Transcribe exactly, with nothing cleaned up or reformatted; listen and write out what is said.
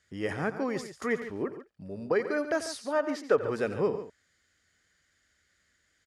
यहाँको street food मुम्बईको एउटा स्वादिष्ट भोजन हो।